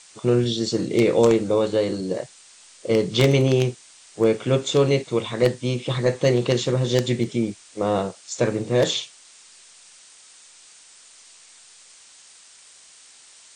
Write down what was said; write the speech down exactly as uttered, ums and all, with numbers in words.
تكنولوجيز ال إيه آي اللي هو زي الجيميني وكلود سونيت والحاجات دي. في حاجات تانية كده شبه جات جي بي تي ما استخدمتهاش.